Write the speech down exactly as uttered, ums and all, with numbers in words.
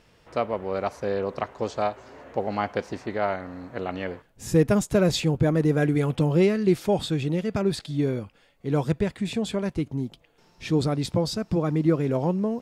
Para poder hacer otras cosas un poco más específicas en, en la nieve. Cette installation permet d'évaluer en temps réel les forces générées par le skieur et leurs répercussions sur la technique, chose indispensable pour améliorer leur rendement